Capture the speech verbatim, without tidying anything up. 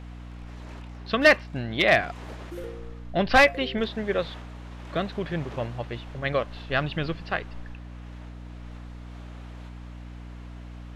Zum letzten, yeah. Und zeitlich müssen wir das ganz gut hinbekommen, hoffe ich. Oh mein Gott, wir haben nicht mehr so viel Zeit.